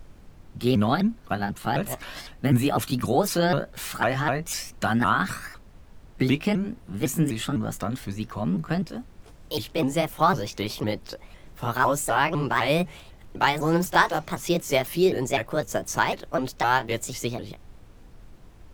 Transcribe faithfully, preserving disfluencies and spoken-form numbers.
G neun, Rheinland-Pfalz. Wenn Sie auf die große Freiheit danach blicken, wissen Sie schon, was dann für Sie kommen könnte? Ich bin sehr vorsichtig mit Voraussagen, weil bei so einem Startup passiert sehr viel in sehr kurzer Zeit und da wird sich sicherlich